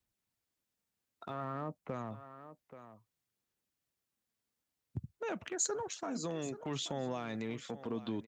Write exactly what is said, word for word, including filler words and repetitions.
Ah, tá. Ah, tá. É, por que você não faz um curso online, um infoproduto?